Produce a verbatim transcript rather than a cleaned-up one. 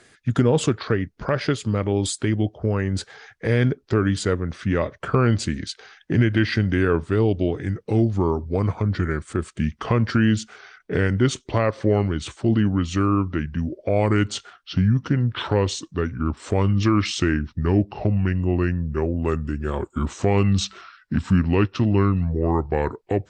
You can also trade precious metals, stablecoins, and thirty-seven fiat currencies. In addition, they are available in over one hundred fifty countries. And this platform is fully reserved. They do audits, so you can trust that your funds are safe. No commingling, no lending out your funds. If you'd like to learn more about Upwork,